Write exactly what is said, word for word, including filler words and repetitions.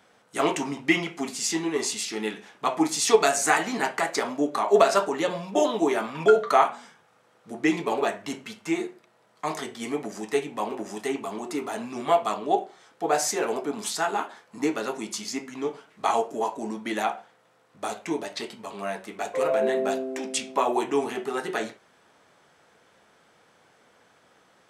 yango to mi bengi politicien non institutionnel ba politicien bazali na kati ya mboka o baza kolia mbongo ya mboka bo bengi bango ba député entre guillemets bo voter ki bango bo voter bango te ba noma bango po ba sela bango pe musala nde baza ko utiliser bino ba okora ko lobela bato ba cheki bango na te bato na banani ba tuti pa we donc représenté par